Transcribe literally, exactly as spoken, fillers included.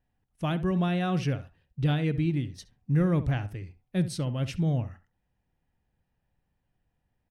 fibromyalgia, diabetes, neuropathy, and so much more.